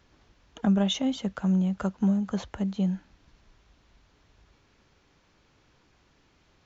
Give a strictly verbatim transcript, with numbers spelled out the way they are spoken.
обращайся ко мне как мой господин